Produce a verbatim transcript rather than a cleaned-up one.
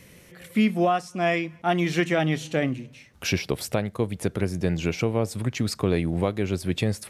Krwi własnej ani życia nie szczędzić. Krzysztof Stańko, wiceprezydent Rzeszowa, zwrócił z kolei uwagę, że zwycięstwo